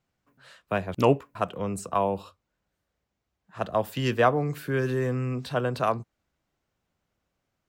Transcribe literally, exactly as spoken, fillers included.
Weil Herr Nope hat uns auch, hat auch viel Werbung für den Talenteabend